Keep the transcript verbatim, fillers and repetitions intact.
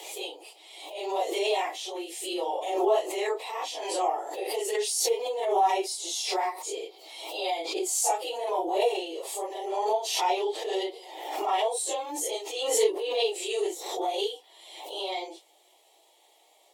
think and what they actually feel and what their passions are, because they're spending their lives distracted and it's sucking them away from the normal childhood milestones and things that we may view as play and